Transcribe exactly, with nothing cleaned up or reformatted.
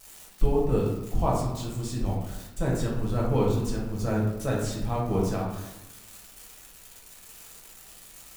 多的跨境支付系统在柬埔寨或者是柬埔寨在其他国家